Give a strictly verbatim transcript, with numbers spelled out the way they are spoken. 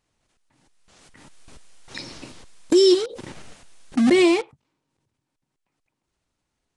Y B,